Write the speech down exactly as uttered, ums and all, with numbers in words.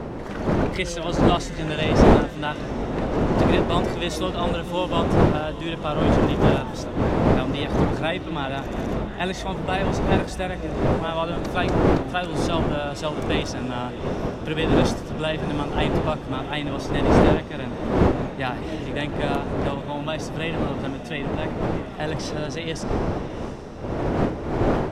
Gisteren was het lastig in de race en uh, vandaag heb ik de band gewisseld, andere voorband. Het uh, duurde een paar rondjes om die, uh, ja, om die echt te begrijpen. Maar uh, Alex van voorbij was erg sterk. Maar we hadden vrij, vrij dezelfde, dezelfde pace en uh, probeerden rustig te blijven en hem aan het eind te pakken. Maar aan het einde was hij net iets sterker. En, ja, ik denk uh, dat we gewoon onwijs tevreden waren met de tweede plek. Alex uh, zijn eerste.